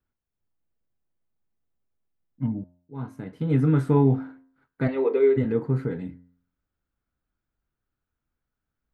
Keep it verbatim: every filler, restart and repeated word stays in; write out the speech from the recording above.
嗯，哇塞，听你这么说，我感觉我都有点流口水了。